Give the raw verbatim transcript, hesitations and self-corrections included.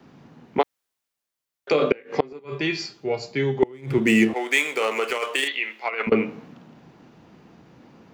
thought that Conservatives was still going to be holding the majority in Parliament.